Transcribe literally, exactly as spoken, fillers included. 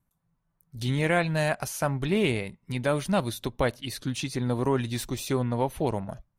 Генеральная Ассамблея не должна выступать исключительно в роли дискуссионного форума.